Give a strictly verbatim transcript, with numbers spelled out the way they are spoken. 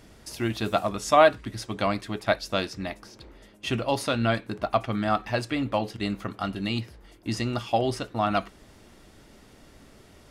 through to the other side because we're going to attach those next. Should also note that the upper mount has been bolted in from underneath using the holes that line up